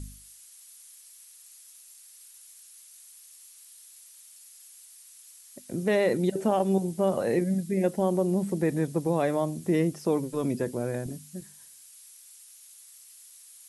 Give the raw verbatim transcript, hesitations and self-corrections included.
Ve yatağımızda, evimizin yatağında nasıl delirdi bu hayvan diye hiç sorgulamayacaklar yani.